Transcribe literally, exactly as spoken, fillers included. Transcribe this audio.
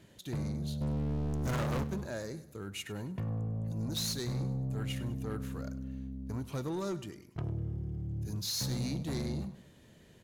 D's. Then our open A, third string, and then the C, third string, third fret. Then we play the low D. Then C, D,